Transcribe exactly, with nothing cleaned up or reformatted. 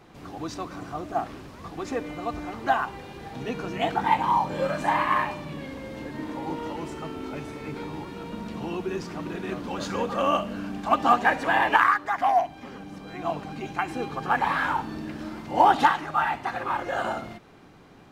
拳と肩を打った拳で戦うと書くんだ。目こじねえのかよ。うるせえ。剣を倒すかも大勢に可能な丈夫でしかぶれねえど素人とっとけちまえなんだと。それがおかげに対する言葉だよ。お百万円高にもあるか。